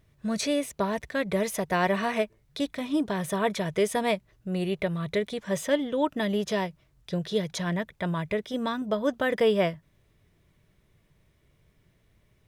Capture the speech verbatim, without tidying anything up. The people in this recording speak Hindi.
मुझे इस बात का डर सता रहा है कि कहीं बाजार जाते समय मेरी टमाटर की फसल लूट न ली जाए, क्योंकि अचानक टमाटर की मांग बहुत बढ़ गई है।